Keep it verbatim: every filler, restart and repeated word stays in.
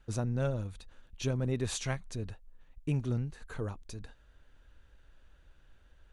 was unnerved, Germany distracted, England corrupted.